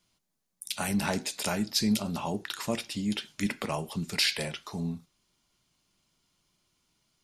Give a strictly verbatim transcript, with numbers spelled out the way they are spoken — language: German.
Einheit dreizehn an Hauptquartier, wir brauchen Verstärkung.